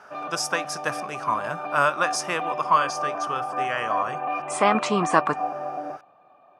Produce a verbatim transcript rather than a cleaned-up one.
The stakes are definitely higher. Uh, let's hear what the higher stakes were for the A I. Sam teams up with